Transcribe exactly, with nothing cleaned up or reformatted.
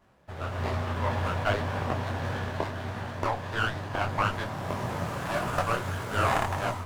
Don't carry that minded.